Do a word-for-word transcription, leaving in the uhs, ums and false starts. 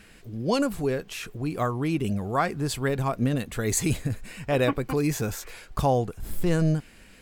One of which we are reading right this red hot minute, Tracy, at Epiclesis, called Thin.